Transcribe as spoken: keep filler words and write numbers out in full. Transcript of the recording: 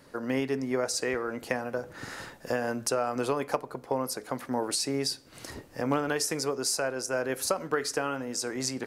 are made in the U S A or in Canada, and um, there's only a couple components that come from overseas. And one of the nice things about this set is that if something breaks down in these, they're easy to